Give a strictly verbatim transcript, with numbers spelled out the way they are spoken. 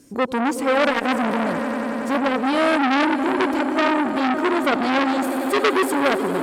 गथ'नि सायाव रागा जोंदोंमोन जेब्ला बियो मोनफ्रोमबो थाखोआव देंखो रोजाबनायाव एसेबो गोसो होआखैमोन।